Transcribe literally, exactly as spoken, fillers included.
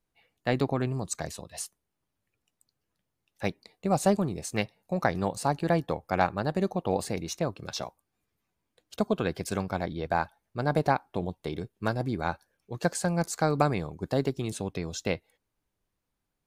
台所にも使えそうです。はい。では最後にですね、今回のサーキュライトから学べることを整理しておきましょう。一言で結論から言えば、学べたと思っている学びは、お客さんが使う場面を具体的に想定をして、